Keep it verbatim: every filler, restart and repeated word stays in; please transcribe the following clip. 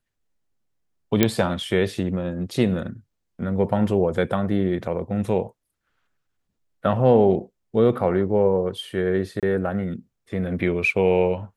我就想学习一门技能，能够帮助我在当地找到工作。然后我有考虑过学一些蓝领技能，比如说